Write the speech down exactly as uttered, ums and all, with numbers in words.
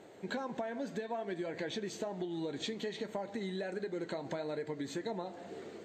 Kampanyamız devam ediyor arkadaşlar İstanbullular için. Keşke farklı illerde de böyle kampanyalar yapabilsek ama